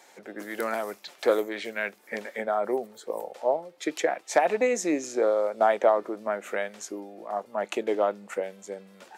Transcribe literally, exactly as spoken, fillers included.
because we don't have a television at, in, in our room, so all chit-chat. Saturdays is uh, night out with my friends who are my kindergarten friends, and